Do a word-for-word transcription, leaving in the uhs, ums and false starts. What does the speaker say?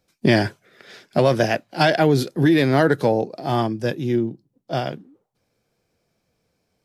Yeah, I love that. I, I was reading an article um, that you uh,